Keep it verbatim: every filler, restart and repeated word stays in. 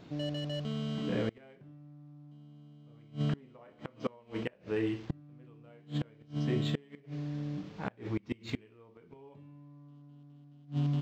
There we go. When the green light comes on, we get the, the middle note showing us it's in tune. And if we detune it a little bit more,